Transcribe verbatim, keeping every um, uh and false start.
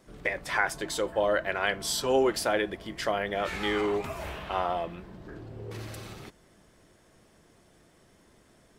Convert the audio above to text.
fantastic so far, and I am so excited to keep trying out new um,